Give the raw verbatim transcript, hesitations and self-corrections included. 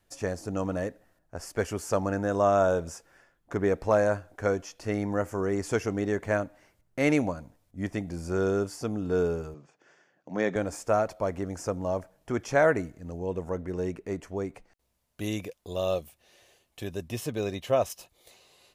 Chance to nominate a special someone in their lives. Could be a player, coach, team, referee, social media account, anyone you think deserves some love. And we are going to start by giving some love to a charity in the world of rugby league each week. Big love to the Disability Trust.